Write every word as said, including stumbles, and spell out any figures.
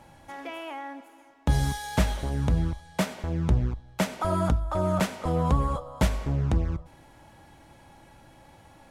Dance. Oh, oh, oh.